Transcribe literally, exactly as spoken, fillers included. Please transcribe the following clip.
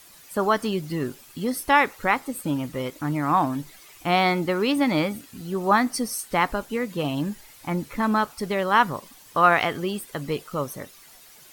So what do you do? You start practicing a bit on your own. And the reason is you want to step up your game and come up to their level, or at least a bit closer.